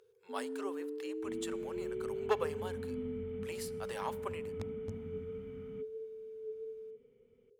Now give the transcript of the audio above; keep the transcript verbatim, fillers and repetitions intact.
Microwave தீப்பிடிச்சிருமோன்னு எனக்கு ரொம்ப பயமா இருக்கு. ப்ளீஸ் அதை ஆஃப் பண்ணிடு.